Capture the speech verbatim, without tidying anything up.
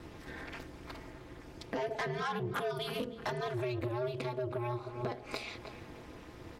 But I'm not a girly, I'm not a very girly type of girl, but